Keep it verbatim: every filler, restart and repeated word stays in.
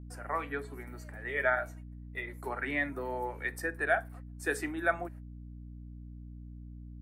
desarrollo, subiendo escaleras, eh, corriendo, etcétera, se asimila mucho